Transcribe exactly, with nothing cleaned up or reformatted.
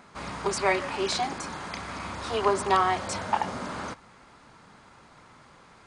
was very patient. He was not uh,